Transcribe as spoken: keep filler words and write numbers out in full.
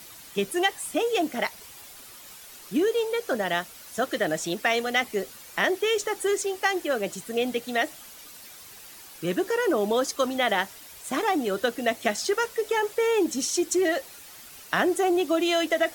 月額せんえんから。ユーリンネットなら速度の心配もなく安定した通信環境が実現できます。ウェブからのお申し込みならさらにお得なキャッシュバックキャンペーン実施中。安全にご利用いただく